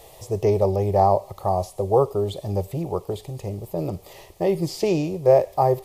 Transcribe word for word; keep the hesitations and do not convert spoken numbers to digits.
the data laid out across the workers and the V workers contained within them. Now you can see that I've